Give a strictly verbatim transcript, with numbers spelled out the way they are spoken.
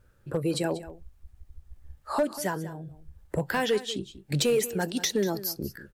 Powiedział: chodź za mną, pokażę ci, gdzie jest magiczny nocnik.